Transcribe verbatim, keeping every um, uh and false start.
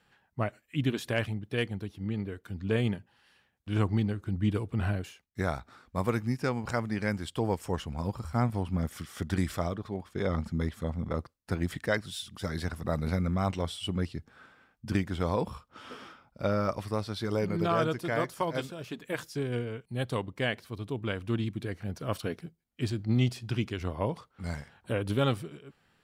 Maar iedere stijging betekent dat je minder kunt lenen. Dus ook minder kunt bieden op een huis. Ja, maar wat ik niet helemaal begrijp, die rente is toch wel fors omhoog gegaan. Volgens mij verdrievoudigd ongeveer. Hangt een beetje van, van welk tarief je kijkt. Dus ik zou je zeggen, van, nou, dan zijn de maandlasten zo'n beetje drie keer zo hoog. Uh, of dat als je alleen naar de nou, rente dat, kijkt. Dat valt en... dus, als je het echt uh, netto bekijkt, wat het oplevert door die hypotheekrente aftrekken, is het niet drie keer zo hoog. Nee. Uh, het is wel een